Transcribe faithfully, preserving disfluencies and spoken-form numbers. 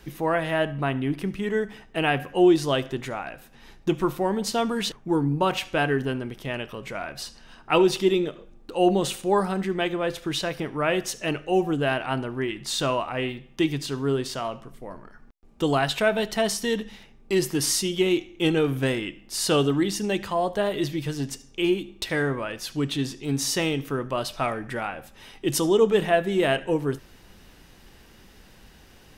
before I had my new computer, and I've always liked the drive. The performance numbers were much better than the mechanical drives. I was getting almost four hundred megabytes per second writes and over that on the reads, so I think it's a really solid performer. The last drive I tested is the Seagate Innovate. So the reason they call it that is because it's eight terabytes, which is insane for a bus powered drive. It's a little bit heavy at over